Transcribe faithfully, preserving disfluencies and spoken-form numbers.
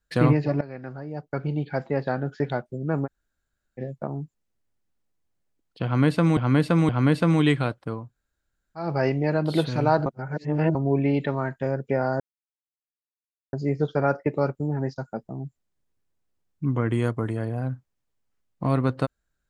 चलो। एक्सपीरियंस अलग है ना भाई, आप कभी नहीं खाते, अचानक से खाते हो ना, मैं रहता हूँ। अच्छा, हमेशा मू, हमेशा मू, हमेशा मूली खाते हो? हाँ भाई, मेरा मतलब अच्छा। सलाद हर में मूली टमाटर प्याज, ये सब सलाद के तौर पे मैं हमेशा खाता हूँ। बढ़िया बढ़िया यार। और बताओ।